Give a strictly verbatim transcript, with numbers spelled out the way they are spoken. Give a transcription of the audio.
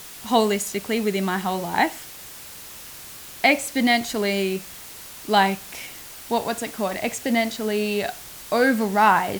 holistically within my whole life, exponentially, like, what what's it called? Exponentially override